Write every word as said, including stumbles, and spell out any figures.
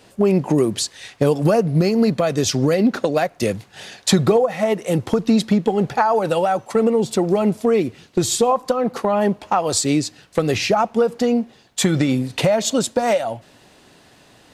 wing groups, you know, led mainly by this Wren Collective, to go ahead and put these people in power that allow criminals to run free. The soft on crime policies, from the shoplifting to the cashless bail,